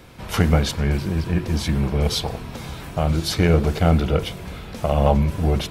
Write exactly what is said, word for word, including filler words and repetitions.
Freemasonry is, is, is universal, and it's here the candidate um, would